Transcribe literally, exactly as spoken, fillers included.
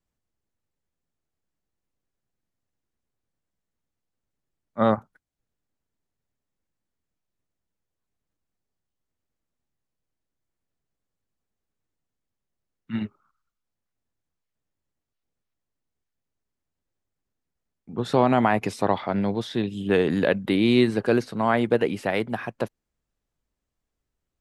اه. مم. بص، هو انا معاك الصراحه انه بص ال- ال- قد ايه الذكاء الاصطناعي بدأ يساعدنا حتى